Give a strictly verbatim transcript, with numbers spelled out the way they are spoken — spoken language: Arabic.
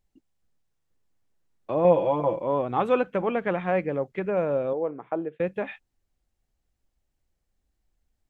اه اه اه انا عايز اقول لك، طب اقول لك على حاجه، لو كده هو المحل فاتح.